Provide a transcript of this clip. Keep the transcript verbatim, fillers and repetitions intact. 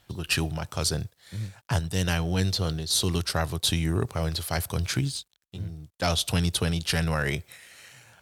to go chill with my cousin. Mm-hmm. And then I went on a solo travel to Europe. I went to five countries. In, that was twenty twenty, January.